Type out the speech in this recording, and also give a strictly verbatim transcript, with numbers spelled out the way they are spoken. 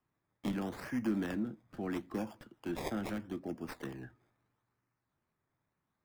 Il en fut de même pour les Cortes de Saint-Jacques-de-Compostelle.